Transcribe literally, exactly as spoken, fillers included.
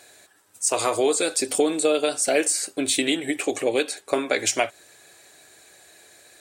Saccharose, Zitronensäure, Salz und Chilinhydrochlorid kommen bei Geschmack